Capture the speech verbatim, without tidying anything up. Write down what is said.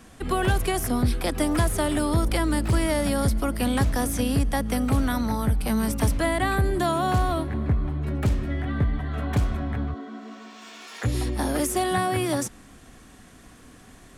Por los que son, que tenga salud, que me cuide Dios, porque en la casita tengo un amor que me está esperando. A veces la vida